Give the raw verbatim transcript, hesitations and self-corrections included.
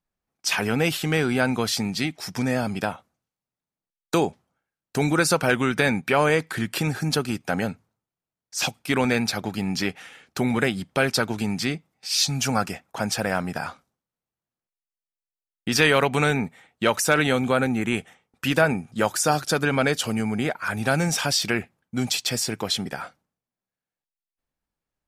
자연의 힘에 의한 것인지 구분해야 합니다. 또 동굴에서 발굴된 뼈에 긁힌 흔적이 있다면 석기로 낸 자국인지 동물의 이빨 자국인지 신중하게 관찰해야 합니다. 이제 여러분은 역사를 연구하는 일이 비단 역사학자들만의 전유물이 아니라는 사실을 눈치챘을 것입니다.